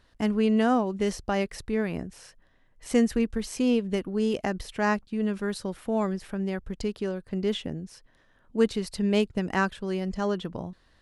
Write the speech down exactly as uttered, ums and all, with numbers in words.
and we know this by experience, since we perceive that we abstract universal forms from their particular conditions, which is to make them actually intelligible.